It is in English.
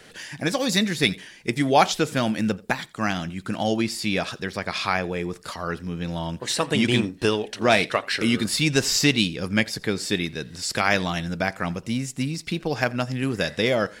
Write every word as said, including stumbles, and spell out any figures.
And it's always interesting. If you watch the film, in the background, you can always see a, there's like a highway with cars moving along. Or something you being can, built or right. structured. You can see the city of Mexico City, the, the skyline in the background. But these these people have nothing to do with that. They are